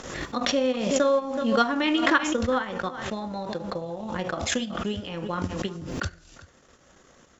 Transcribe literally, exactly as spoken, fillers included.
Okay, so you got how many cards to go? I got four more to go. I got three green and one pink.